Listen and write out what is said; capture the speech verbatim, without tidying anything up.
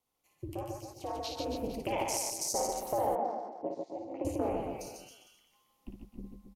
Just judge David Guest, said Phil. Be great.